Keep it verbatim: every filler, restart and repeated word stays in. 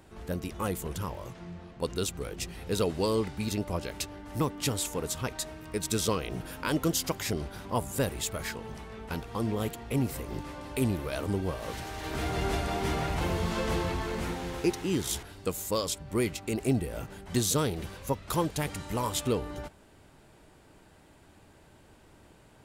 than the Eiffel Tower. But this bridge is a world-beating project, not just for its height. Its design and construction are very special and unlike anything anywhere in the world. It is the first bridge in India designed for contact blast load.